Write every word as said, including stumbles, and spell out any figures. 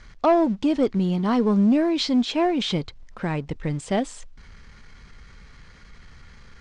"Oh, give it me, and I will nourish and cherish it," cried the Princess.